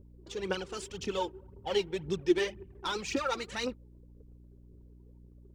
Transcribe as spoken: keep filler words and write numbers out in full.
Manifesto ছিল অনেক বিদ্যুৎ দিবে। আই এম শিওর, আমি থ্যাংক